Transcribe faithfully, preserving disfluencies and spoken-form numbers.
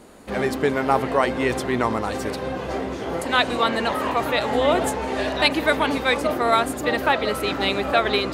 And it's been another great year to be nominated. Tonight we won the Not-for-Profit Award. Thank you for everyone who voted for us. It's been a fabulous evening. We thoroughly enjoyed it.